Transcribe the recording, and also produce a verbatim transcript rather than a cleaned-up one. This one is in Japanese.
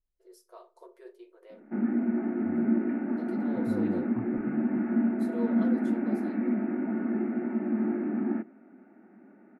ですか、コンピューティングで。だけど、それで、それをある中華さんに